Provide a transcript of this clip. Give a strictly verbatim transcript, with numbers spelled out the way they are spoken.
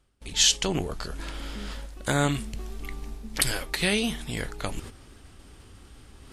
A stoneworker. Um, Oké, okay, hier kan